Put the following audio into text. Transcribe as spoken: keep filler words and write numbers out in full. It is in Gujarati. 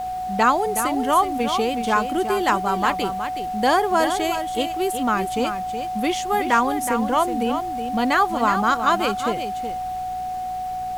ડાઉન સિન્ડ્રોમ વિશે જાગૃતિ લાવવા માટે દર વર્ષે એકવીસ માર્ચે વિશ્વ ડાઉન સિન્ડ્રોમ દિન મનાવવામાં આવે છે.